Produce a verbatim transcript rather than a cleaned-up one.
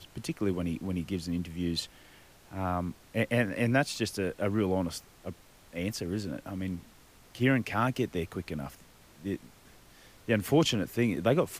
particularly when he when he gives interviews, um, and, and and that's just a, a real honest answer, isn't it? I mean, Kieran can't get there quick enough. The, the unfortunate thing, they got